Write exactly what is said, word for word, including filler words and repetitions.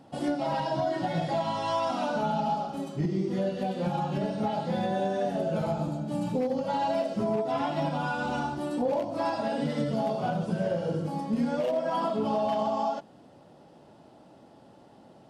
y que tenga nuestra tierra una lechuga alemán, un carrerito francés y una flor.